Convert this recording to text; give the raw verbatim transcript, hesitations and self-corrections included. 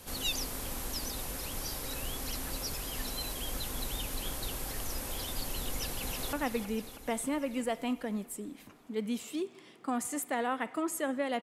Avec des patients avec des atteintes cognitives. Le défi consiste alors à conserver à la